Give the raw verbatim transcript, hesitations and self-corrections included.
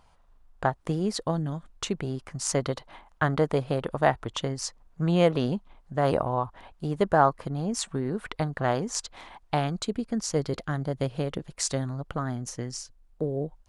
but these are not to be considered under the head of apertures. Merely they are either balconies, roofed and glazed, and to be considered under the head of external appliances, or